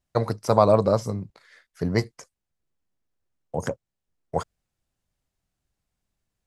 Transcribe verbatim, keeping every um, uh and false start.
ممكن تسيب على الارض اصلا في البيت. وخ...